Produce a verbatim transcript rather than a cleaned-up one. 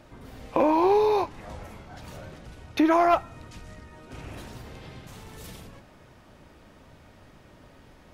Oh! Dinara!